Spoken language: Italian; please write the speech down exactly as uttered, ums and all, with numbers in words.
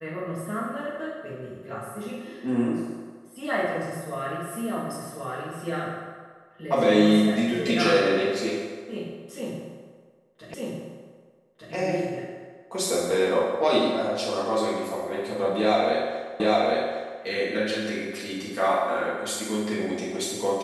Porno standard, quindi i classici, Mh-mh. s sia eterosessuali, sia omosessuali, sia Vabbè, i lesbiche di tutti i e generi, sì. sì, sì, cioè sì, cioè Eh, incredibile. questo è vero. Poi eh, c'è una cosa che mi fa parecchio arrabbiare, arrabbiare, è la gente che critica eh, questi contenuti, questi contenuti